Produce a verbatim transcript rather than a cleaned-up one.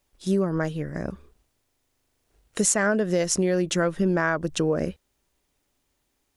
You are my hero." The sound of this nearly drove him mad with joy.